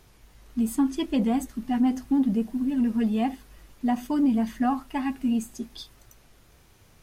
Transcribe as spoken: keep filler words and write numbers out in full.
Les sentiers pédestres permettront de découvrir le relief, la faune et la flore caractéristiques.